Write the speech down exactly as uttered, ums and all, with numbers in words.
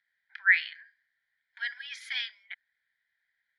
brain. When we say no,